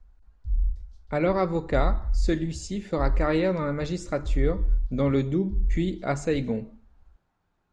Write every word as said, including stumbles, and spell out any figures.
Alors avocat, celui-ci fera carrière dans la magistrature, dans le Doubs puis à Saïgon.